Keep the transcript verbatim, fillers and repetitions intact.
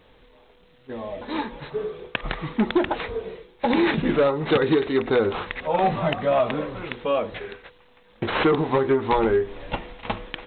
God. He's having to he has to get pissed. Oh my god, this is fucked. It's so fucking funny.